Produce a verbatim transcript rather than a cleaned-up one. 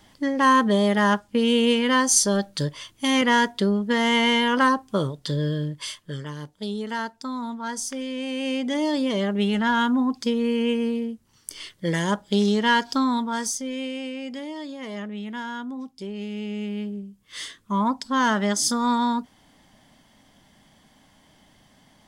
La bella fille saute, elle a ouvert la porte, l'a pris, l'a embrassé, derrière lui l'a monté. L'a pris, l'a embrassé, derrière lui l'a monté. En traversant